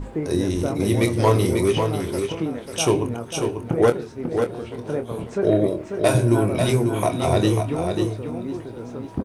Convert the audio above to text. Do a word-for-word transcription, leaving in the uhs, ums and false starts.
يميك ماني يميك ماني شغل شغل وأهله ليهم حق عليه عليه